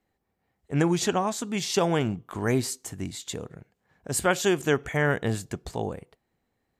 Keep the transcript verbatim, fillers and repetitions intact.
And then we should also be showing grace to these children, especially if their parent is deployed.